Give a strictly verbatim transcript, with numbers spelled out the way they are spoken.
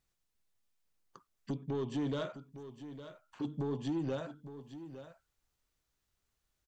futbolcuyla futbolcuyla futbolcuyla futbolcuyla